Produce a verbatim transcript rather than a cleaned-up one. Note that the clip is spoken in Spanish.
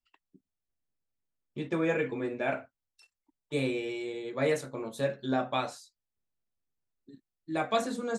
yo te voy a recomendar que vayas a conocer La Paz. La Paz es una